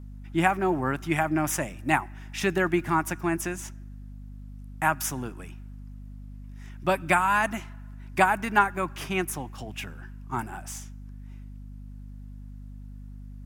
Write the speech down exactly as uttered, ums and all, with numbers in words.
You have no worth. You have no say. Now, should there be consequences? Absolutely. But God, God did not go cancel culture on us.